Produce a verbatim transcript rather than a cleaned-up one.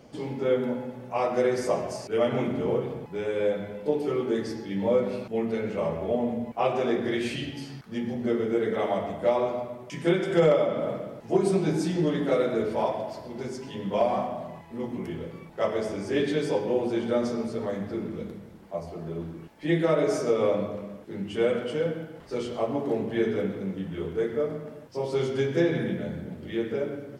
Suntem agresați de mai multe ori de tot felul de exprimări, multe în jargon, altele greșit din punct de vedere gramatical. Și cred că voi sunteți singurii care, de fapt, puteți schimba lucrurile. Ca peste zece sau douăzeci de ani să nu se mai întâmple astfel de lucruri. Fiecare să încerce să-și aducă un prieten în bibliotecă sau să-și determine un prieten